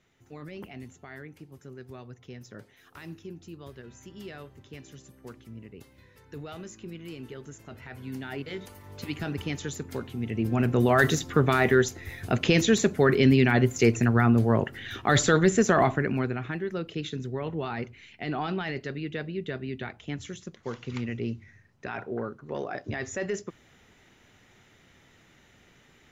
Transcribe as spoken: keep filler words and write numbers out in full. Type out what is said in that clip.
forming and inspiring people to live well with cancer. I'm Kim Thiboldeaux, C E O of the Cancer Support Community. The wellness community and Gilda's Club have united to become the Cancer Support Community, one of the largest providers of cancer support in the United States and around the world. Our services are offered at more than one hundred locations worldwide and online at w w w dot cancer support community dot org. Well, I, I've said this before.